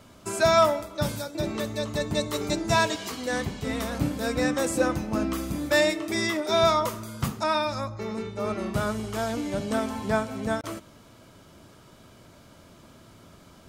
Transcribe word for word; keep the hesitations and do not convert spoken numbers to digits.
So, give me someone, make me whole. Oh, oh, I'm gonna run, run, run, run, run, run.